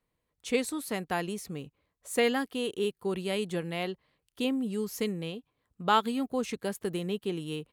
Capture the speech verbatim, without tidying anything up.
چھ سو سینتالیس میں سیلا کے ایک کوریائی جرنیل کیم یو سن نے باغیوں کو شکست دینے کے لیے